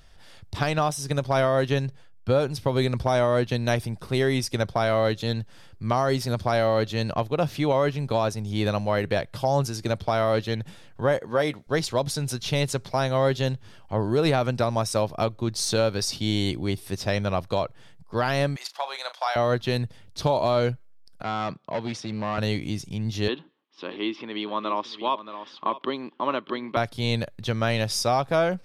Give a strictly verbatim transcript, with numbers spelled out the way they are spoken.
Payne Haas is going to play Origin. Burton's probably going to play Origin. Nathan Cleary's going to play Origin. Murray's going to play Origin. I've got a few Origin guys in here that I'm worried about. Collins is going to play Origin. Ray, Ray, Reece Robson's a chance of playing Origin. I really haven't done myself a good service here with the team that I've got. Graham is probably going to play Origin. To'o, um, obviously Manu is injured, so he's going to be one that I'll swap. I'll bring. I'm going to bring back in Jermaine Asako.